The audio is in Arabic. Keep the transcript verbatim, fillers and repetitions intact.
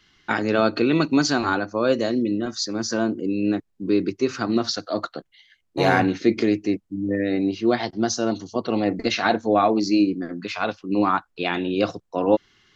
يعني لو اكلمك مثلا على فوائد علم النفس، مثلا انك ب- بتفهم نفسك اكتر. يعني امم. فكره ان إن في واحد مثلا في فتره ما يبقاش عارف هو عاوز ايه، ما يبقاش عارف ان هو ع- يعني ياخد قرار،